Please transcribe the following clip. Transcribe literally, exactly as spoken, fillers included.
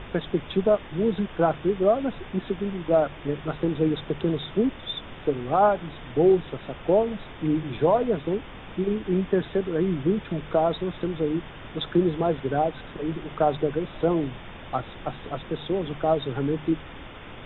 perspectiva uso e tráfico de drogas. Em segundo lugar, né, nós temos aí os pequenos furtos, celulares, bolsas, sacolas e joias, né? E em terceiro, aí, em último caso, nós temos aí os crimes mais graves, que aí o caso de agressão, as, as, as pessoas, o caso realmente